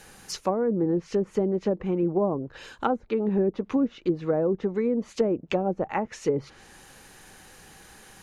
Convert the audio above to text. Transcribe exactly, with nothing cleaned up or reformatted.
Foreign Minister Senator Penny Wong, asking her to push Israel to reinstate Gaza access